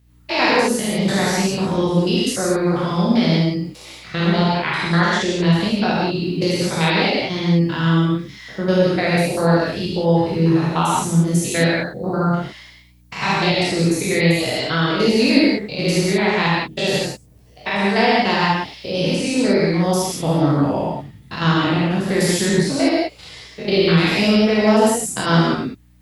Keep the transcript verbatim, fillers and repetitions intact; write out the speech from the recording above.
Yeah, it was an interesting couple of weeks where we were home and kind of like after March doing nothing, but we did survive it, and um, we're really grateful for the people who have lost someone this year or have yet to experience it. Um, it is weird. It is weird. I had just I read that it hits you where you're most vulnerable. Um, I don't know if there's truth to it, but in my family there was. Um,